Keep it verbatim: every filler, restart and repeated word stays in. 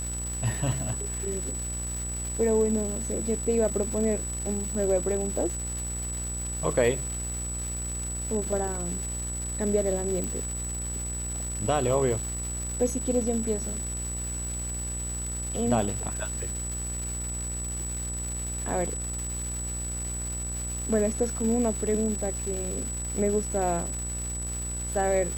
Pero bueno, no sé, yo te iba a proponer un juego de preguntas Ok, como para cambiar el ambiente. dale, obvio. Pues si quieres yo empiezo. En- Dale, adelante. a ver, bueno, esto es como una pregunta que me gusta saber